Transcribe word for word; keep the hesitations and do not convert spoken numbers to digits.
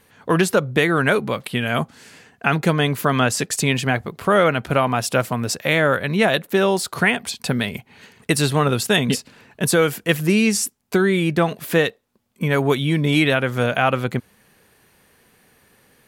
or just a bigger notebook, you know. I'm coming from a sixteen-inch MacBook Pro, and I put all my stuff on this Air, and yeah, it feels cramped to me. It's just one of those things. Yeah. And so if if these three don't fit, you know, what you need out of a out of a